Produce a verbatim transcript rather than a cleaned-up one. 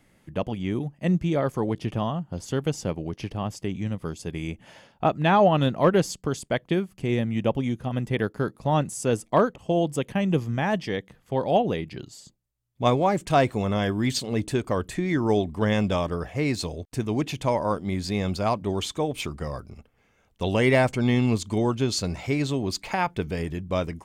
W, N P R for Wichita, a service of Wichita State University. Up now on an artist's perspective, K M U W commentator Kurt Klontz says art holds a kind of magic for all ages. My wife Tycho and I recently took our two-year-old granddaughter Hazel to the Wichita Art Museum's outdoor sculpture garden. The late afternoon was gorgeous and Hazel was captivated by the